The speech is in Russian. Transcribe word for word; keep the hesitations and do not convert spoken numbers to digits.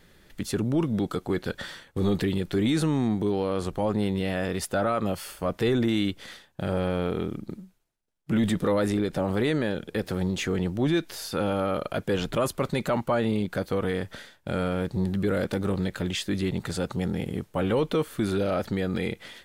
Петербург, был какой-то внутренний туризм, было заполнение ресторанов, отелей, люди проводили там время, этого ничего не будет. Опять же, транспортные компании, которые не добирают огромное количество денег из-за отмены полетов, из-за отмены